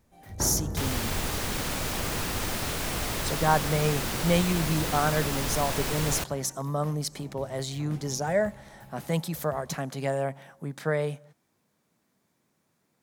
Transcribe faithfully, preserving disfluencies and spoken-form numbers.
seeking you. So God, may, may you be honored and exalted in this place among these people as you desire. Uh, thank you for our time together. We pray